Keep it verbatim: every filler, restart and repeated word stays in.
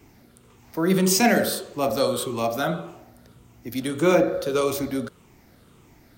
For even sinners love those who love them. If you do good to those who do good,